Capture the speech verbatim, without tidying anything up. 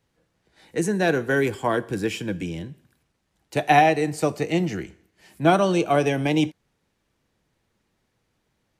Isn't that a very hard position to be in? To add insult to injury, not only are there many